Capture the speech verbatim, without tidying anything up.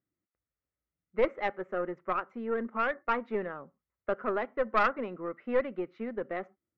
This episode is brought to you in part by Juno, the collective bargaining group here to get you the best